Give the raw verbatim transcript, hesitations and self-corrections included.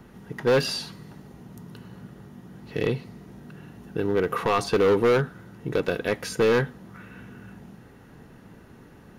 like this. Okay, and then we're going to cross it over. You got that X there.